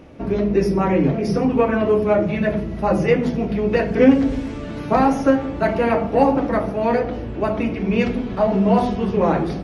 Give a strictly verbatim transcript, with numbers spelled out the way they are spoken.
Canto desse Maranhão. A missão do governador Flávio Dino é fazermos com que o Detran faça daquela porta para fora o atendimento aos nossos usuários.